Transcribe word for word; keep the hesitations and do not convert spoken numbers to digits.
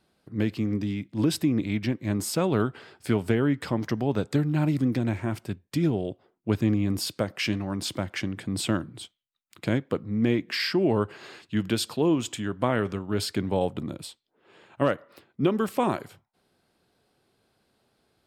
making the listing agent and seller feel very comfortable that they're not even going to have to deal with any inspection or inspection concerns. Okay, but make sure you've disclosed to your buyer the risk involved in this. All right, number five.